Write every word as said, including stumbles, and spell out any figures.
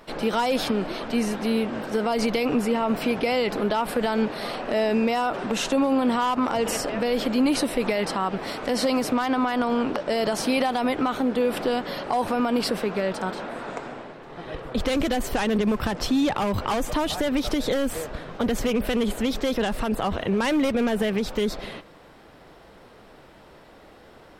Die Reichen, die, die, weil sie denken, sie haben viel Geld und dafür dann äh, mehr Bestimmungen haben als welche, die nicht so viel Geld haben. Deswegen ist meine Meinung, äh, dass jeder da mitmachen dürfte, auch wenn man nicht so viel Geld hat. Ich denke, dass für eine Demokratie auch Austausch sehr wichtig ist und deswegen finde ich es wichtig oder fand es auch in meinem Leben immer sehr wichtig,